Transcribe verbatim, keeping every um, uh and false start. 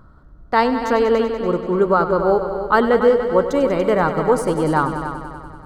Time ட்ரையலை ஒரு குழுவாகவோ அல்லது ஒற்றை ரைடராகவோ செய்யலாம்.